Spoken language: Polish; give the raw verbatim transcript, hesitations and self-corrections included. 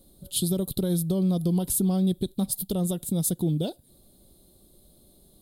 trzy zero, która jest zdolna do maksymalnie piętnaście transakcji na sekundę.